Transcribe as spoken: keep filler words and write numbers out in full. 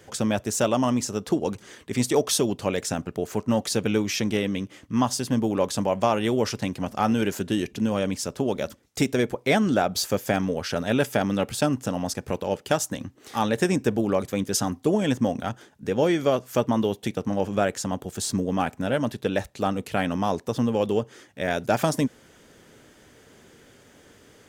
Också med att det är sällan man har missat ett tåg. Det finns det också otaliga exempel på. Fortnox, Evolution Gaming, massvis med bolag som bara varje år så tänker man att ah, nu är det för dyrt, nu har jag missat tåget. Tittar vi på N-Labs för fem år sedan, eller femhundra procent om man ska prata avkastning. Anledningen till att inte bolaget var intressant då enligt många, det var ju för att man då tyckte att man var verksamma på för små marknader. Man tyckte Lettland, Ukraina och Malta som det var då. Eh, där fanns det inte